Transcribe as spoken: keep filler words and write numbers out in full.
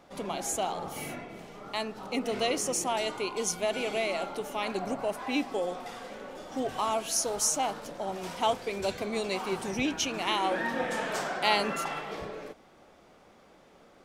To myself. And in today's society, it's very rare to find a group of people who are so set on helping the community, to reaching out and